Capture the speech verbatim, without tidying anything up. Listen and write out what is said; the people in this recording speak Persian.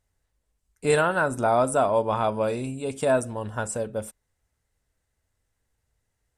ایران از لحاظ آب و هوایی یکی از منحصر به